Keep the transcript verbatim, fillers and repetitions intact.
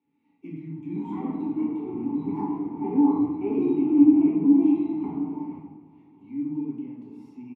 If you do start to get to know these people, A, in a condition, you will begin to see